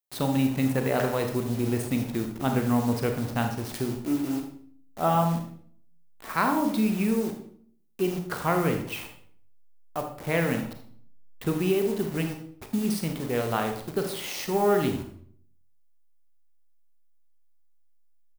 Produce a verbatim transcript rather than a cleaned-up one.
so many things that they otherwise wouldn't be listening to under normal circumstances too. Mm-hmm. Um, how do you encourage a parent to be able to bring peace into their lives? Because surely